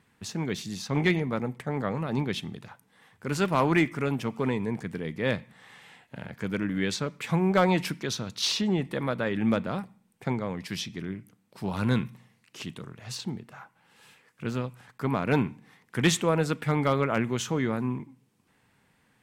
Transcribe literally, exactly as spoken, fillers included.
쓴 것이지 성경이 말하는 평강은 아닌 것입니다. 그래서 바울이 그런 조건에 있는 그들에게 그들을 위해서 평강의 주께서 친히 때마다 일마다 평강을 주시기를 구하는 기도를 했습니다. 그래서 그 말은 그리스도 안에서 평강을 알고 소유한